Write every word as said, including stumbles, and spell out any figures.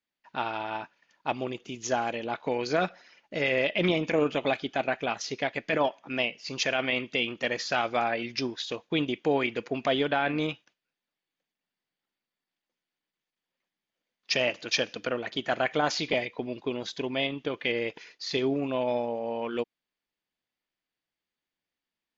a, a monetizzare la cosa eh, e mi ha introdotto con la chitarra classica, che però a me sinceramente interessava il giusto. Quindi poi dopo un paio d'anni, certo, certo, però la chitarra classica è comunque uno strumento che se uno lo